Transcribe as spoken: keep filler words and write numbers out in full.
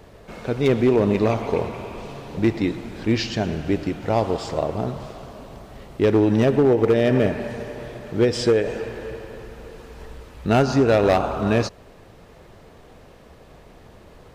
kad nije bilo ni lako biti hrišćanin, biti pravoslavan, jer u njegovo vreme već se nazirala nes